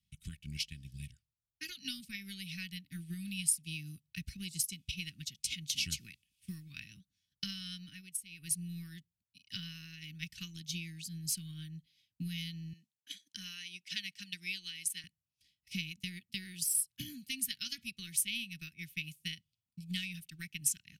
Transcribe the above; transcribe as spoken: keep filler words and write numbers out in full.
a correct understanding later. I don't know if I really had an erroneous view. I probably just didn't pay that much attention sure. to it for a while. Um, I would say it was more uh, in my college years and so on when uh, you kind of come to realize that, okay, there there's things that other people are saying about your faith that now you have to reconcile.